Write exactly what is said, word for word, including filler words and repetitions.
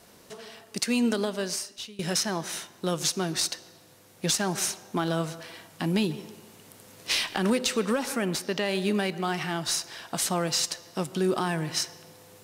Between the lovers she herself loves most, yourself, my love, and me, and which would reference the day you made my house a forest of blue iris.